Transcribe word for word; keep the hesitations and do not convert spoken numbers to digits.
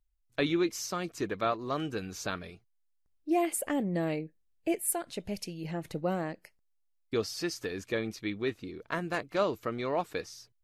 Are you excited about London, Sammy? Yes and no. It's such a pity you have to work. Your sister is going to be with you, and that girl from your office.